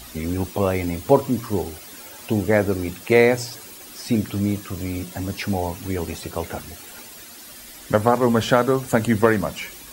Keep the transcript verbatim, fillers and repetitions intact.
It will play an important role. Together with gas, seem to me to be a much more realistic alternative. Navarro Machado, thank you very much.